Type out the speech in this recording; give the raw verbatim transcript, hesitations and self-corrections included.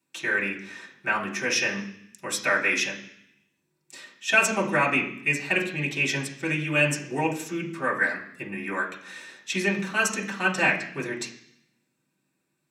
security, malnutrition, or starvation. Shazia Moghrabi is head of communications for the U N's World Food Program in New York. She's in constant contact with her team